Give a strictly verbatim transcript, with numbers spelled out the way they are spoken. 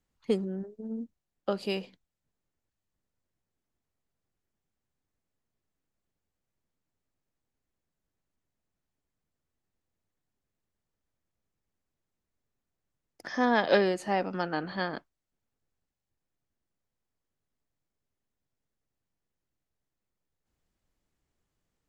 ถึงโอเคห้าเออใช่ประมาณนั้นห้า